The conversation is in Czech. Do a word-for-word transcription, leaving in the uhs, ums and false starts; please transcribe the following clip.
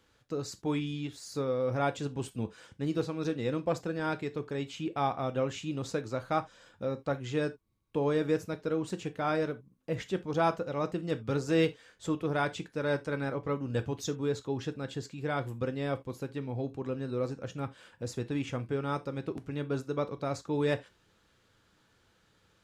spojí s hráči z Bostonu. Není to samozřejmě jenom Pastrňák, je to Krejčí a, a další Nosek, Zacha, takže to je věc, na kterou se čeká, je ještě pořád relativně brzy. Jsou to hráči, které trenér opravdu nepotřebuje zkoušet na českých hrách v Brně a v podstatě mohou podle mě dorazit až na světový šampionát. Tam je to úplně bez debat. Otázkou je,